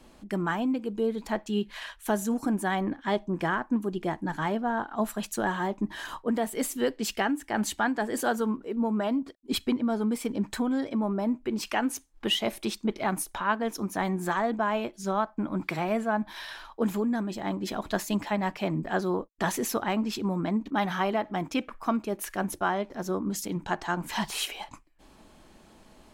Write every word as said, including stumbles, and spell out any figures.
Gemeinde gebildet hat, die versuchen, seinen alten Garten, wo die Gärtnerei war, aufrechtzuerhalten. Und das ist wirklich ganz, ganz spannend. Das ist also im Moment, ich bin immer so ein bisschen im Tunnel, im Moment bin ich ganz beschäftigt mit Ernst Pagels und seinen Salbei-Sorten und Gräsern und wundere mich eigentlich auch, dass den keiner kennt. Also das ist so eigentlich im Moment mein Highlight. Mein Tipp kommt jetzt ganz bald, also müsste in ein paar Tagen fertig werden.